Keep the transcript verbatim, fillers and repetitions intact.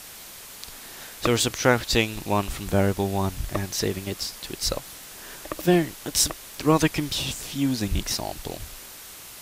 So we're subtracting one from variable one and saving it to itself. Very, it's a rather confusing example.